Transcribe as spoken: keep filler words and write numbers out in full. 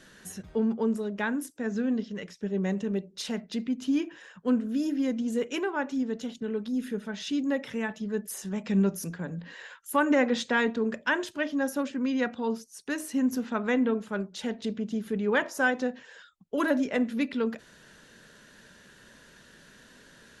um unsere ganz persönlichen Experimente mit ChatGPT und wie wir diese innovative Technologie für verschiedene kreative Zwecke nutzen können. Von der Gestaltung ansprechender Social-Media-Posts bis hin zur Verwendung von ChatGPT für die Webseite oder die Entwicklung